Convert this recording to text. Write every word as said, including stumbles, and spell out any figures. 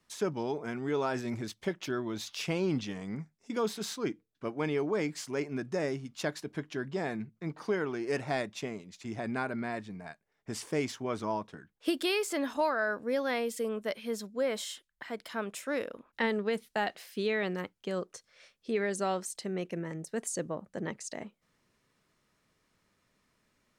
Sybil, and realizing his picture was changing, he goes to sleep. But when he awakes late in the day, he checks the picture again, and clearly it had changed. He had not imagined that. His face was altered. He gazed in horror, realizing that his wish had come true. And with that fear and that guilt, he resolves to make amends with Sybil the next day.